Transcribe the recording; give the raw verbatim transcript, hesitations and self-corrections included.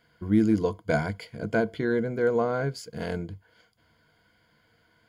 really look back at that period in their lives and